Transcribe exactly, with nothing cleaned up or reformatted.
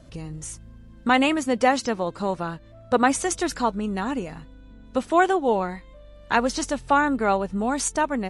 My name is Nadezhda Volkova, but my sisters called me Nadia. Before the war, I was just a farm girl with more stubbornness